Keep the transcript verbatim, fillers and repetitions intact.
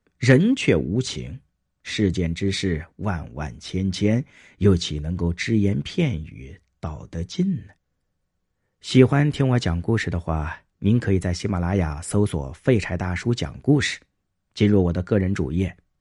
人却无情。世间之事万万千千，又岂能够只言片语道得尽呢？喜欢听我讲故事的话，您可以在喜马拉雅搜索废柴大叔讲故事，进入我的个人主页，